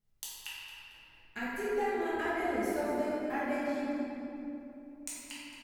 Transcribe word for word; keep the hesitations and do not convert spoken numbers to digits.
Atidama aɖe le sɔgbe aɖe dzi.